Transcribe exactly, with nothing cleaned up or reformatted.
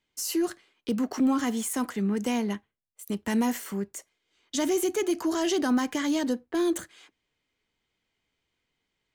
sûr est beaucoup moins ravissant que le modèle. Ce n'est pas ma faute. J'avais été découragée dans ma carrière de peintre